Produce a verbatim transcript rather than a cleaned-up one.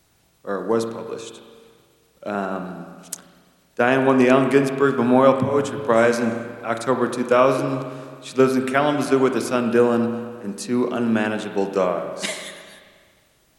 or was published. Um, Diane won the Allen Ginsberg Memorial Poetry Prize in October two thousand. She lives in Kalamazoo with her son Dylan and two unmanageable dogs.